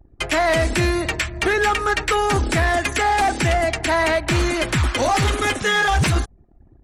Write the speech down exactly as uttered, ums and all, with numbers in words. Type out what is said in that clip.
film तू कैसे देखेगी और मैं तेरा